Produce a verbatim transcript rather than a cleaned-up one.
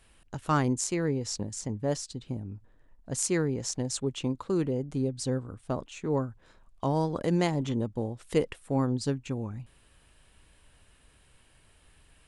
A fine seriousness invested him, a seriousness which included, the observer felt sure, all imaginable fit forms of joy.